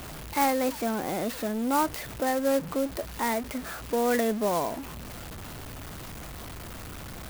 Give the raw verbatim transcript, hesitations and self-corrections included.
Alison is not very good at volleyball.